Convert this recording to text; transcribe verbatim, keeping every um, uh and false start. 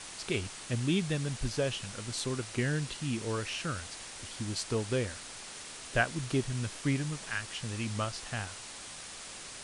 escape and leave them in possession of a sort of guarantee or assurance that he was still there. That would give him the freedom of action that he must have.